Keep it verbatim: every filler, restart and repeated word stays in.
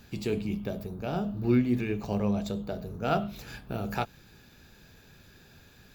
기적이 있다든가 물리를 걸어가셨다든가 어, 각